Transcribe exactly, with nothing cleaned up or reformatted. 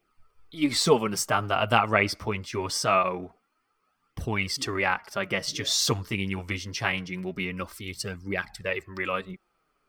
you sort of understand that at that race point you're so poised to react. I guess just something in your vision changing will be enough for you to react without even realising.